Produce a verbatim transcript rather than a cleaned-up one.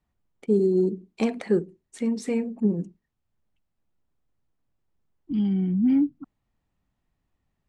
thì em thử xem xem. Ừ. Ừm,